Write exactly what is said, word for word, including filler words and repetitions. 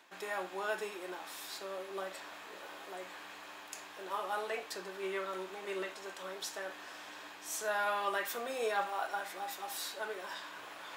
they are worthy enough. So like, like, and I'll, I'll link to the video, and I'll maybe link to the timestamp. So like for me, I've, I've, I've, I've I mean,